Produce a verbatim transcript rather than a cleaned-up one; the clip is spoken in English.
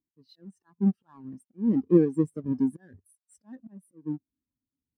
to show-stopping flowers and irresistible desserts, start by serving